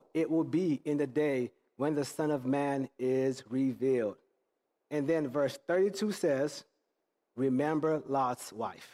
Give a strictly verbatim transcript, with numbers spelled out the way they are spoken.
it will be in the day when the Son of Man is revealed. And then verse thirty-two says, remember Lot's wife.